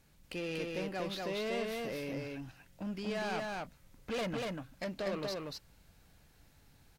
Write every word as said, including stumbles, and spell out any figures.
que, que tenga usted, usted eh, un día, un día pleno, pleno en todos, en los, todos los